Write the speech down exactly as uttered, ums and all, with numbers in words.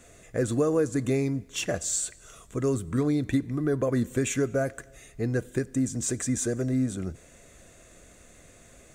as well as the game chess for those brilliant people. Remember Bobby Fischer back in the fifties and sixties, seventies? And